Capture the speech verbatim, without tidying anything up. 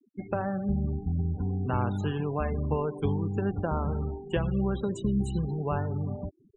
饭。那时外婆拄着杖，将我手轻轻挽。